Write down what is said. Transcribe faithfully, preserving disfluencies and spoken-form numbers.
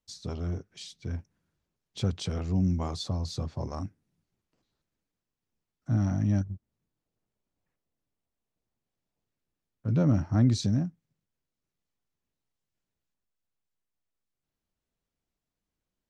dansları işte cha-cha, rumba, salsa falan. Ha, yani öyle mi? Hangisini?